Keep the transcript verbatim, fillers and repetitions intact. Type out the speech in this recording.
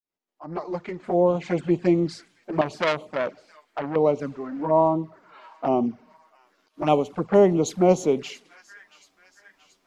I'm not looking for. Shows me things in myself that I realize I'm doing wrong. Um, when I was preparing this message,